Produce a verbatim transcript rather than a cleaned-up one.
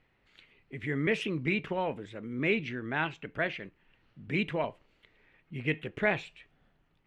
If you're missing B twelve as a major mass depression, B twelve, you get depressed,